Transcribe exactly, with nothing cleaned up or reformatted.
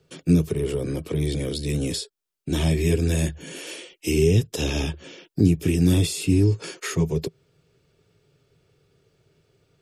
— напряженно произнес Денис. «Наверное, и это не приносил», — шепотом